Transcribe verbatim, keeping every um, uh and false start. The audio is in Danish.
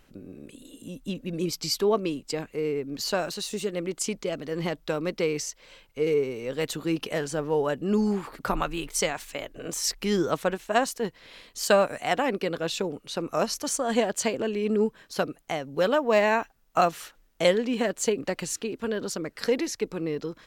i, i, i de store medier, øh, så, så synes jeg nemlig tit, det er med den her dommedags øh, retorik, altså hvor at nu kommer vi ikke til at fatte en skid. Og for det første, så er der en generation, som os, der sidder her og taler lige nu, som er well aware of alle de her ting, der kan ske på nettet, som er kritiske på nettet,